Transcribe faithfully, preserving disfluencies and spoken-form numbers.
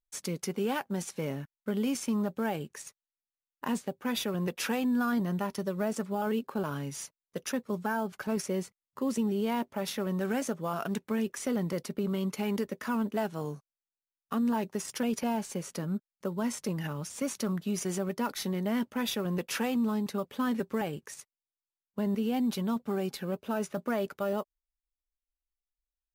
steered to the atmosphere, releasing the brakes. As the pressure in the train line and that of the reservoir equalize, the triple valve closes, causing the air pressure in the reservoir and brake cylinder to be maintained at the current level. Unlike the straight air system, the Westinghouse system uses a reduction in air pressure in the train line to apply the brakes. When the engine operator applies the brake by op